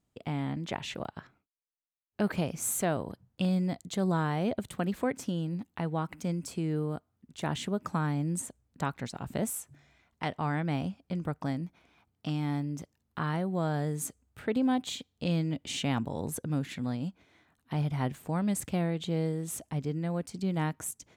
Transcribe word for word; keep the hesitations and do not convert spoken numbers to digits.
and Joshua. Okay, so in July of twenty fourteen, I walked into Joshua Klein's doctor's office at R M A in Brooklyn, and I was pretty much in shambles emotionally. I had had four miscarriages. I didn't know what to do next.